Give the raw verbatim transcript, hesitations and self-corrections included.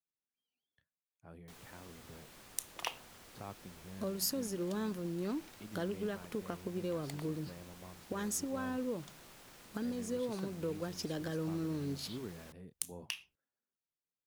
out here in Cali, but talking to them. Olusozi luwanvu nnyo nga lugula kutuuka ku bire waggulu. Wansi waalwo wamezeewo omuddo ogwa kiragala omulungi.